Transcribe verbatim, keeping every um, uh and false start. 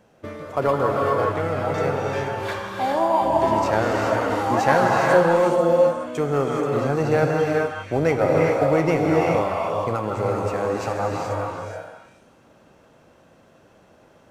化妆的人盯着毛线。哦。以前，以前生活就是以前那些不那个不规定，听他们说以前上大学。